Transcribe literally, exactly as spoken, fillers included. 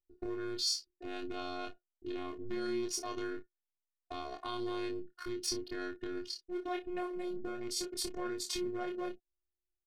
borders, and uh, you know, various other uh, online creeps and characters with like no name burning supporters too, right? Like